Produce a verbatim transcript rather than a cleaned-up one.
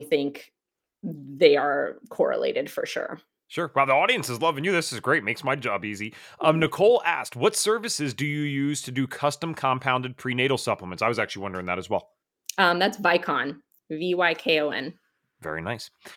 think they are correlated for sure. Sure. Wow, the audience is loving you. This is great. Makes my job easy. Um, Nicole asked, what services do you use to do custom compounded prenatal supplements? I was actually wondering that as well. Um, that's Vycon, V Y K O N. Very nice.